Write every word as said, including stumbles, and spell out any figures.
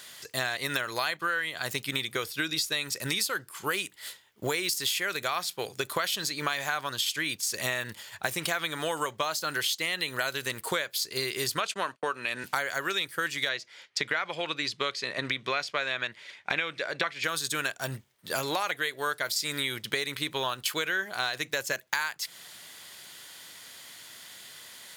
uh, in their library. I think you need to go through these things. And these are great ways to share the gospel, the questions that you might have on the streets. And I think having a more robust understanding rather than quips is, is much more important. And I, I really encourage you guys to grab a hold of these books and, and be blessed by them. And I know Doctor Jones is doing a, a, a lot of great work. I've seen you debating people on Twitter. Uh, I think that's at at